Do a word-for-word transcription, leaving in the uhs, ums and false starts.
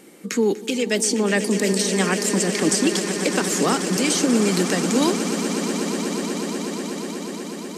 et les bâtiments de la Compagnie Générale Transatlantique et parfois des cheminées de paquebots